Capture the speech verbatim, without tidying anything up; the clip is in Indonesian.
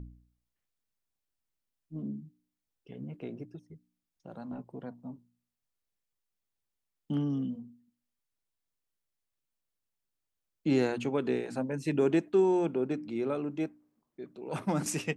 Hmm, kayaknya kayak gitu sih saran aku, Retno. Hmm. Iya, coba deh. Sampai si Dodit tuh, Dodit gila lu, Dit. Gitu loh masih.